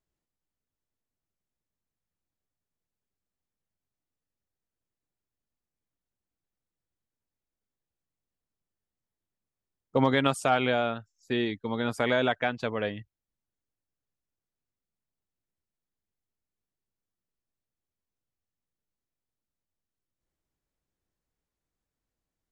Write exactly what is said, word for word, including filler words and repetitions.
Como que no salga, sí, como que no salga de la cancha por ahí.